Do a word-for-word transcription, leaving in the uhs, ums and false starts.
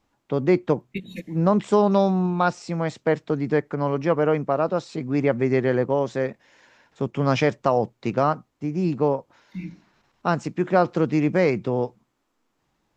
T'ho detto, Sì, sì. non sono un massimo esperto di tecnologia, però ho imparato a seguire e a vedere le cose sotto una certa ottica. Ti dico, Sì. anzi, più che altro ti ripeto.